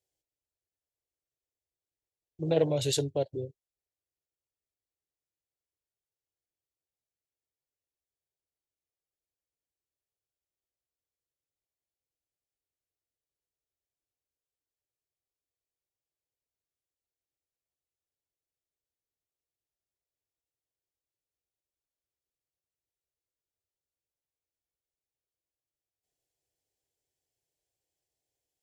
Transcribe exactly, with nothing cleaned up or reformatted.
Benar, masih sempat ya.